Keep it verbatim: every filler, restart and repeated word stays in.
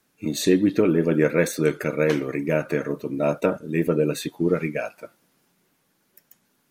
In seguito leva di arresto del carrello rigata e arrotondata, leva della sicura rigata.